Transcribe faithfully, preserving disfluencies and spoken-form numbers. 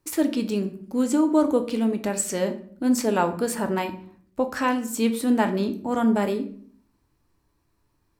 सोरगिदिं गुजौ बर्ग किल'मिटारसो ओनसोलाव गोसारनाय पखाल जिब जुनारनि अरनबारि।